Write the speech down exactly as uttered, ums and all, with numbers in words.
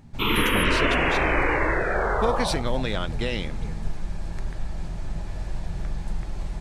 to twenty-six percent. Focusing only on games